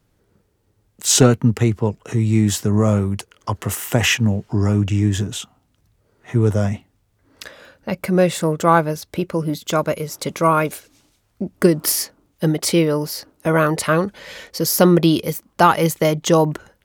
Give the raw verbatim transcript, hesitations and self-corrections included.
certain people who use the road are professional road users. Who are they? They're commercial drivers, people whose job it is to drive goods and materials around town. So somebody is that is their job